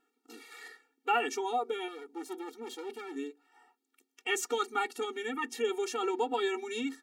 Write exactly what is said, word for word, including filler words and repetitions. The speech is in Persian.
بله شما به بورسا دورتموند اشاره کردی. اسکات مکتامینه و ترور شالوبا بایر مونیخ